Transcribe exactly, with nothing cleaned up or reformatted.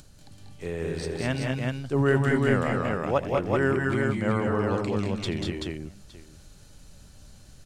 is in, in the rearview mirror. mirror. What, what, what rearview mirror we're looking into.